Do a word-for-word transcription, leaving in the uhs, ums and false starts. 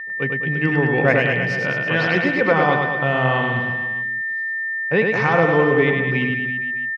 like, like innumerable right. things. Uh, and I think about, um, I think how to motivate and lead